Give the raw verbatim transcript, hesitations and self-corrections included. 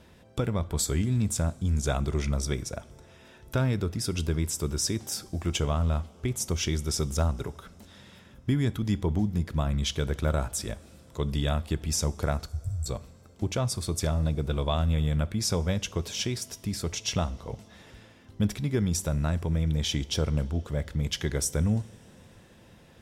Prva posojilnica in zadružna zveza. Ta je do tisoč devetsto deset vključevala petsto šestdeset zadrug. Bil je tudi pobudnik Majniške deklaracije. Kot dijak je pisal kratko. V času socialnega delovanja je napisal več kot šest tisoč člankov. Med knjigami sta najpomembnejši Črne bukve kmečkega stanu